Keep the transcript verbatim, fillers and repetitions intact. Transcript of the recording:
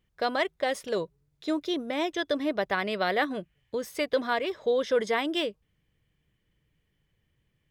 कमर कस लो, क्योंकि मैं जो तुम्हें बताने वाला हूँ उससे तुम्हारे होश उड़ जाएंगे।